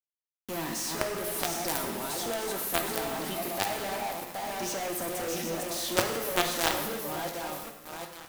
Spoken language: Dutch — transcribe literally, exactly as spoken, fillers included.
Ja, slow the fuck down. Slow the fuck down. Die zei dat tegen me. Slow the fuck down.